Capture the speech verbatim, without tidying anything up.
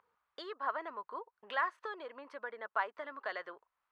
ఈ భవనముకు గ్లాస్తో నిర్మించబడిన పైతలము కలదు.